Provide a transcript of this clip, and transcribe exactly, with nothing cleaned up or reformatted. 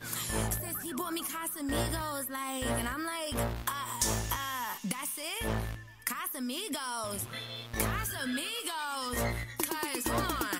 Says he bought me Casamigos, like, and I'm like, uh, uh, that's it? Casamigos, Casamigos, cause, hold on.